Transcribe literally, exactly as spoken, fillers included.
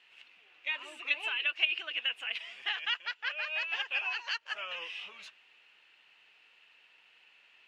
Yeah, this oh, is a good great. side. Okay, you can look at that side. So, who's